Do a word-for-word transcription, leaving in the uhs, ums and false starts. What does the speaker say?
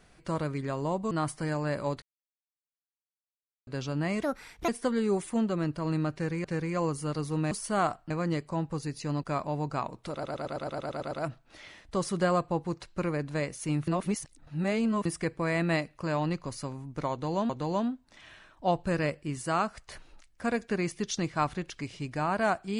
Torre Lobo nastajale od de Janeiro predstavljaju fundamentalni materijal za razumevanje kompozicionog ovog autora. To su dela poput prve dve simfonije, mejnovinske poeme Kleonikosov Brodolom, opere Izaht, karakterističnih afričkih igara i